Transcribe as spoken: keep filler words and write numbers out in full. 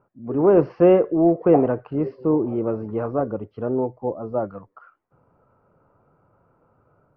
Buri wese w'ukwemera Kristo yibaza igihe azagarukira n'uko azagaruka.